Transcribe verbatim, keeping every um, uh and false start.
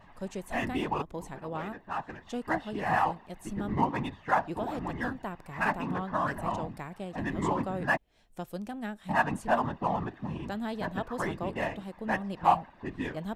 拒絕參加任何普查嘅話，最高可以罰款一千蚊。如果係特登答假嘅答案嚟製造假嘅人口數據，罰款金額係五千蚊。但係人口普查局亦都係官網列明，人口